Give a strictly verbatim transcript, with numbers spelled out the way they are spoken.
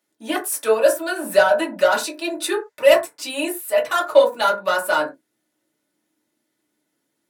یتھ سٹورس منٛز زیادٕ گاشہٕ كِنۍ چھُ پرٛٮ۪تھ چیز سٮ۪ٹھاہ خوفناک باسان۔